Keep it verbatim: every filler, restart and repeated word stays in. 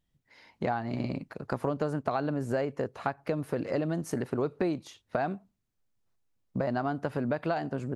يعني ك- كفرونت لازم تتعلم ازاي تتحكم في الاليمنتس اللي في الويب بيج، فاهم؟ بينما انت في الباك لا، انت مش